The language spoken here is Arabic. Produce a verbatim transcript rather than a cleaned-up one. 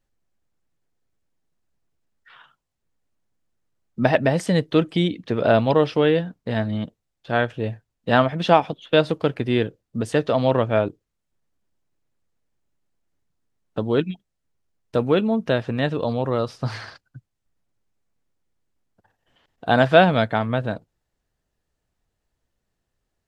بح- بحس ان التركي بتبقى مرة شوية يعني. مش عارف ليه، يعني ما بحبش احط فيها سكر كتير، بس هي بتبقى مرة فعلا. طب وايه الم... طب وايه الممتع في ان هي تبقى مرة يا اسطى؟ انا فاهمك عامة.